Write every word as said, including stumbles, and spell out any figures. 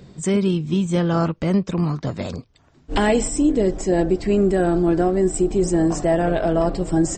țării vizelor pentru moldoveni. I see that uh, between the Moldovan citizens there are a lot of